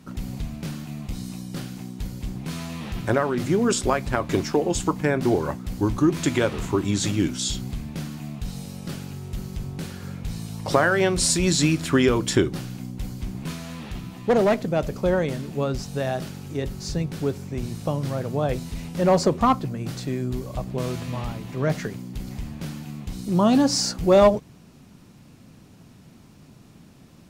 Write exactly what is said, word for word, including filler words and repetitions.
And our reviewers liked how controls for Pandora were grouped together for easy use. Clarion C Z three oh two. What I liked about the Clarion was that it synced with the phone right away and also prompted me to upload my directory. Minus, well,